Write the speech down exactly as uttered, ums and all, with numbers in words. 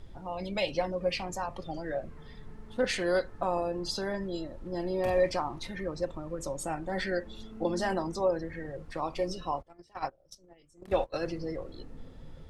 然后你每一站都会上下不同的人。确实，呃，随着你年龄越来越长，确实有些朋友会走散，但是我们现在能做的就是主要珍惜好当下的，现在已经有的这些友谊。